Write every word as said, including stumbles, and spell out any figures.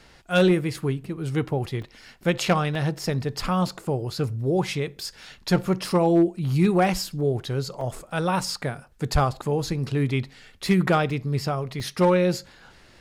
Earlier this week, it was reported that China had sent a task force of warships to patrol U S waters off Alaska. The task force included two guided missile destroyers,